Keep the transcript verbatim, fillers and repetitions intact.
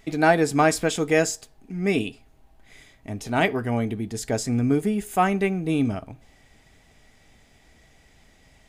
Tonight is my special guest, me. And tonight we're going to be discussing the movie Finding Nemo.